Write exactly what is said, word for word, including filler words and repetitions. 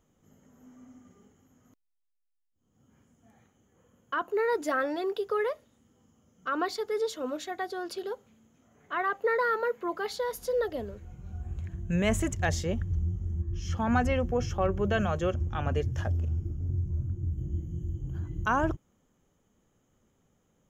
আপনারা জানলেন কি করে আমার সাথে যে সমস্যাটা চলছিল? আর আপনারা আমার প্রকাশ্যে আসছেন না কেন? মেসেজ আসে, সমাজের উপর সর্বদা নজর আমাদের থাকে। আর